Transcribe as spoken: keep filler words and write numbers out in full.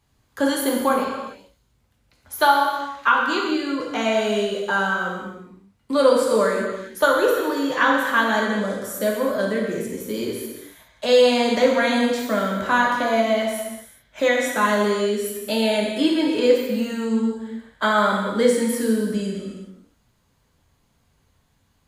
because it's important. So I'll give you a um, little story. So recently I was highlighted amongst several other businesses, and they range from podcasts, hairstylists, and even if you um, listen to the